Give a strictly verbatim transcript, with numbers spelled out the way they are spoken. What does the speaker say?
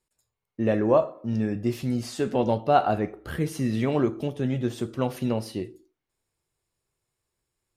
La loi ne définit cependant pas avec précision le contenu de ce plan financier.